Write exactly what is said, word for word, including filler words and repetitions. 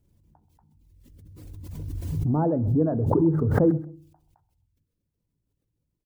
Malam yana da kuɗi sosai.